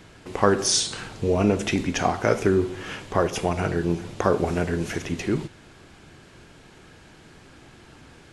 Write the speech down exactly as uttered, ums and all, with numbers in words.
Parts one of Tipitaka through parts one hundred, part one hundred fifty-two.